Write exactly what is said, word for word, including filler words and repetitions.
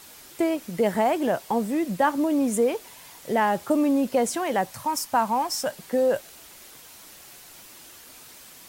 des règles en vue d'harmoniser la communication et la transparence que